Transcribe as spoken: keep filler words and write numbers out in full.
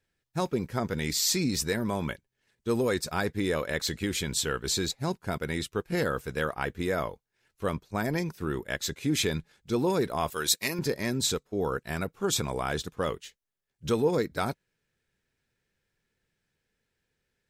helping companies seize their moment. Deloitte's I P O execution services help companies prepare for their I P O. From planning through execution, Deloitte offers end-to-end support and a personalized approach. Deloitte dot com